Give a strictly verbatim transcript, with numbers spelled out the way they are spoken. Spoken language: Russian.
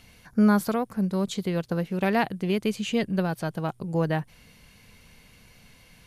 на срок до четвёртого февраля две тысячи двадцатого года.